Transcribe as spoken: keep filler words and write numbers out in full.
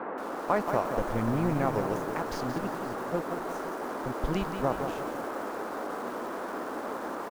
I thought that her new novel was absolutely hopeless, complete rubbish.